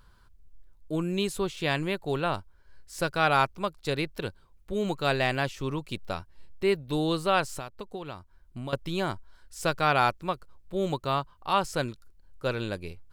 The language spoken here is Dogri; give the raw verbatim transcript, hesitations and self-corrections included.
उन्नी सौ छेआनुएं कोला सकारात्मक चरित्र भूमकां लैना शुरू कीता ते दो ज्हार सत्त कोला मतियां सकारात्मक भूमकां हासल करन लगे।